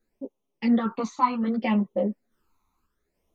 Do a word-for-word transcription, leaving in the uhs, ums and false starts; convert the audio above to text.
and Doctor Simon Campbell.